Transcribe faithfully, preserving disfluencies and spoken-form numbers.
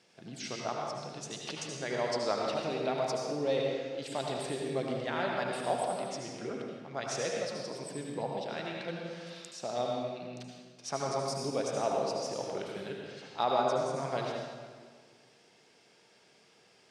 Der lief schon damals unter Disney, ich krieg's nicht mehr genau zusammen. Ich hatte den damals auf Blu-ray, ich fand den Film immer genial, meine Frau fand den ziemlich blöd. Haben wir eigentlich selten, dass wir uns auf den Film überhaupt nicht einigen können. Das, ähm, das haben wir ansonsten nur bei Star Wars, was sie auch blöd findet. Aber ansonsten haben wir halt